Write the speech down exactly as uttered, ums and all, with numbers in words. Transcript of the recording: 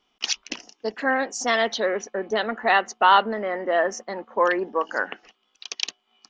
The current senators are Democrats Bob Menendez and Cory Booker.